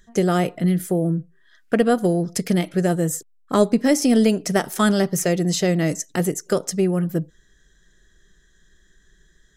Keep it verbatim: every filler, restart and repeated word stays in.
delight and inform, but above all, to connect with others. I'll be posting a link to that final episode in the show notes, as it's got to be one of the